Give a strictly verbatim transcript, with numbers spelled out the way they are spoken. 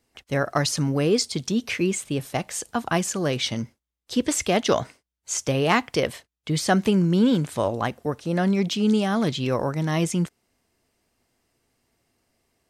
There are some ways to decrease the effects of isolation. Keep a schedule. Stay active. Do something meaningful like working on your genealogy or organizing.